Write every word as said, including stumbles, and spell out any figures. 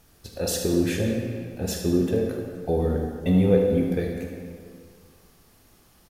Escalutian, Escalutic, or Inuit Yupik.